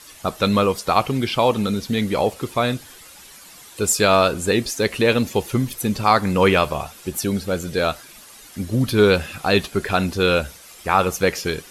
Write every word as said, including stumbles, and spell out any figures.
Hab dann mal aufs Datum geschaut und dann ist mir irgendwie aufgefallen, dass ja selbsterklärend vor fünfzehn Tagen Neujahr war, beziehungsweise der gute, altbekannte Jahreswechsel.